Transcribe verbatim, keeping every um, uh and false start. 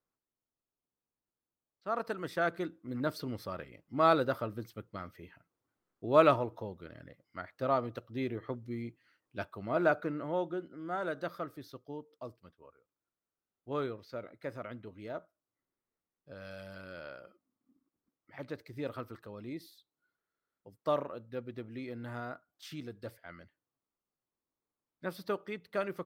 صارت المشاكل من نفس المصارعين، ما له دخل فينس ماكمان فيها ولا هولك هوجن، يعني مع احترامي وتقديري وحبي لكم، لكن هوجن ما له دخل في سقوط التيمت وورير. وورير صار كثر عنده غياب، أه حاجات كثيره خلف الكواليس، اضطر الدبليو دبليو انها تشيل الدفعه منه. نفس التوقيت كانوا